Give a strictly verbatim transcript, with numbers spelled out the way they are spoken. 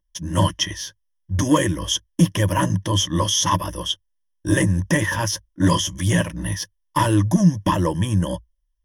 noches, duelos y quebrantos los sábados, lentejas los viernes, algún palomino